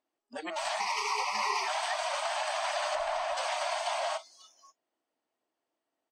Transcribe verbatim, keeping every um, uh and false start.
Let me know.